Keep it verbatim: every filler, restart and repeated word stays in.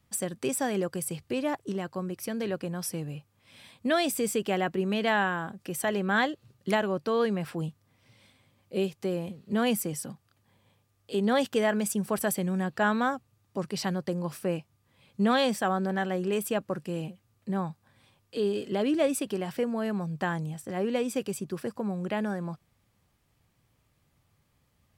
certeza de lo que se espera y la convicción de lo que no se ve. No es ese que a la primera que sale mal, largo todo y me fui. Este, no es eso. Eh, no es quedarme sin fuerzas en una cama porque ya no tengo fe. No es abandonar la iglesia porque... No. Eh, la Biblia dice que la fe mueve montañas. La Biblia dice que si tu fe es como un grano de mostaza,